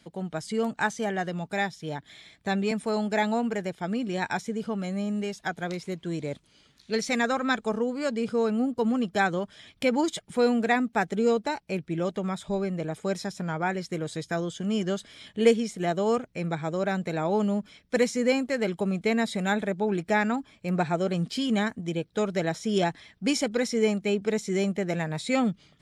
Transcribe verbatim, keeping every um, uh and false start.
con pasión hacia la democracia. También fue un gran hombre de familia, así dijo Menéndez a través de Twitter. El senador Marco Rubio dijo en un comunicado que Bush fue un gran patriota, el piloto más joven de las Fuerzas Navales de los Estados Unidos, legislador, embajador ante la ONU, presidente del Comité Nacional Republicano, embajador en China, director de la C I A, vicepresidente y presidente de la Nación.